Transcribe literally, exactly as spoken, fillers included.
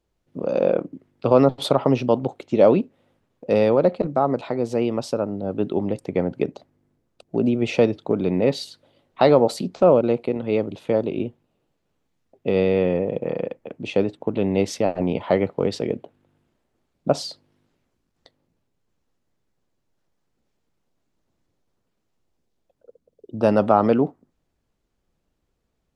آه، هو انا بصراحة مش بطبخ كتير قوي، آه، ولكن بعمل حاجة زي مثلا بيض اومليت جامد جدا، ودي بشهادة كل الناس. حاجة بسيطة ولكن هي بالفعل ايه، آه، بشهادة كل الناس يعني حاجة كويسة جدا. بس. ده انا بعمله.